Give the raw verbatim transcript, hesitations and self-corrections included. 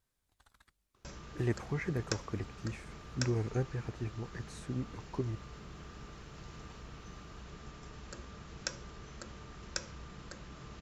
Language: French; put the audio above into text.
Les projets d'accord collectif doivent impérativement être soumis au comité.